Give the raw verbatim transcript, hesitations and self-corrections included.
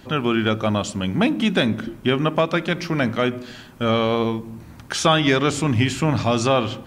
Որ իրականացնում ենք, մենք գիտենք եւ նպատակը չունենք այդ քսան երեսուն հիսուն հազար